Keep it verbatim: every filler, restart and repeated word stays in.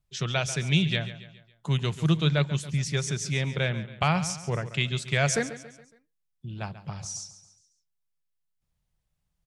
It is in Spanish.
Yo, la semilla, cuyo fruto es la justicia, se siembra en paz por aquellos que hacen la paz.